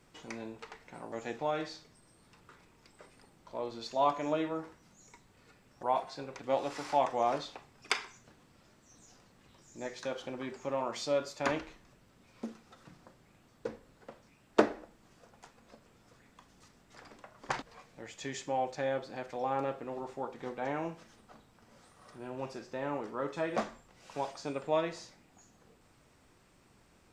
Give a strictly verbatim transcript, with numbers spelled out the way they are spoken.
and then kind of rotate place. Close this locking lever, rocks into the belt lifter clockwise. Next step is going to be to put on our suds tank. There's two small tabs that have to line up in order for it to go down. And then once it's down, we rotate it, clunks into place.